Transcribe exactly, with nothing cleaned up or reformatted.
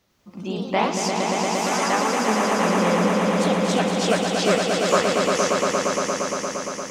The best sound